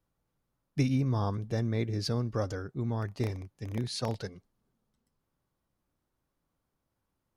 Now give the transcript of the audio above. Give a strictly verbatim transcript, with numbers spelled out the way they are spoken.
The Imam then made his own brother Umar Din the new sultan.